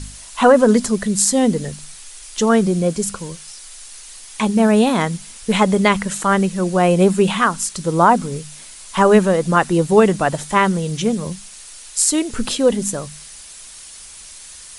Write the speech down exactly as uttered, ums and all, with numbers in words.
however little concerned in it, joined in their discourse. And Marianne, who had the knack of finding her way in every house to the library, however it might be avoided by the family in general, soon procured herself